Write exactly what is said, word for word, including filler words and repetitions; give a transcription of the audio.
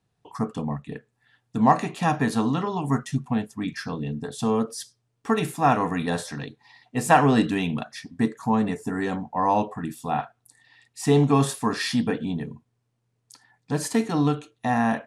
crypto market. The market cap is a little over two point three trillion dollars, so it's pretty flat over yesterday. It's not really doing much. Bitcoin, Ethereum are all pretty flat. Same goes for Shiba Inu. Let's take a look at